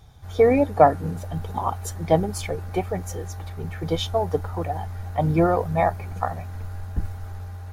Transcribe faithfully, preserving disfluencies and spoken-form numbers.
Period gardens and plots demonstrate differences between traditional Dakota and Euro-American farming.